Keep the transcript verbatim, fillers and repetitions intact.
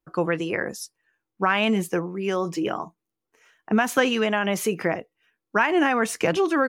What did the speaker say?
over the years. Ryan is the real deal. I must let you in on a secret. Ryan and I were scheduled to